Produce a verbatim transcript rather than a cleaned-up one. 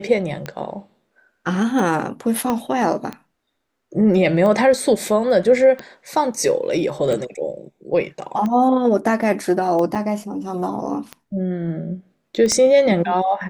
片年糕啊，不会放坏了吧？嗯，也没有，它是塑封的，就是放久了以后的那种味道。哦，我大概知道了，我大概想象到了。嗯，就新鲜年糕还